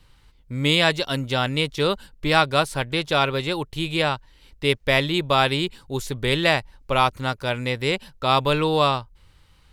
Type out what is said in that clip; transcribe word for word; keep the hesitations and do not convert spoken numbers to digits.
में अज्ज अनजाने च भ्यागा साड्डे चार बजे उट्ठी गेआ ते पैह्‌ली बारी उस बेल्लै प्रार्थना करने दे काबल होआ।